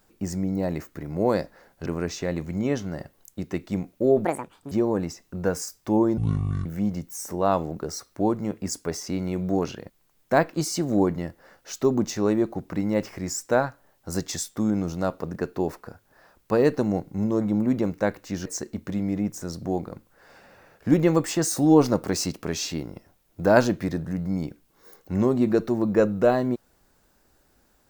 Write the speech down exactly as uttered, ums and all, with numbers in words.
изменяли в прямое, превращали в нежное и таким образом делались достойными видеть славу Господню и спасение Божие. Так и сегодня, чтобы человеку принять Христа, зачастую нужна подготовка. Поэтому многим людям так тяжело и примириться с Богом. Людям вообще сложно просить прощения, даже перед людьми. Многие готовы годами